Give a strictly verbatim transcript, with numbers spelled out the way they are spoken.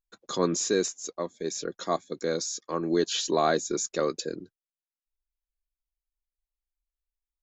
consists of a sarcophagus on which lies a skeleton.